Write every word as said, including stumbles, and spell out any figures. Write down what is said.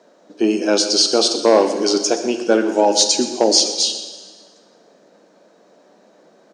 B, as discussed above, is a technique that involves two pulses.